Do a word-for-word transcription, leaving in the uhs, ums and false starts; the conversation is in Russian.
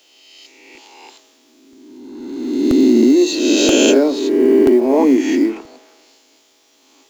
Сейчас прямой эфир.